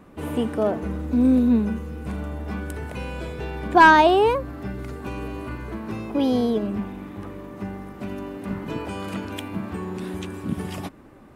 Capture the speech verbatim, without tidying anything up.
Fico. Mm-hmm. Poi qui